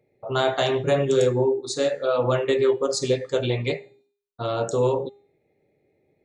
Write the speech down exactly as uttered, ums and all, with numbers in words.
अपना time frame जो है वो उसे वन डे के ऊपर सिलेक्ट कर लेंगे। तो